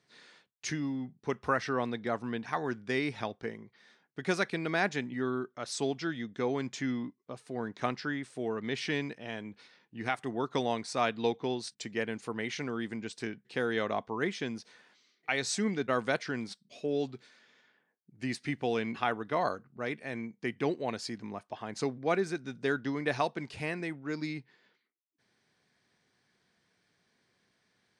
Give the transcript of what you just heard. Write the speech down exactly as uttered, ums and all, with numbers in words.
to put pressure on the government? How are they helping? Because I can imagine you're a soldier, you go into a foreign country for a mission, and you have to work alongside locals to get information or even just to carry out operations. I assume that our veterans hold these people in high regard, right? And they don't want to see them left behind. So what is it that they're doing to help, and can they really